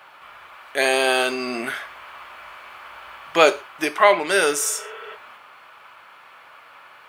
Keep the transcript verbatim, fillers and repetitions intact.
And but the problem is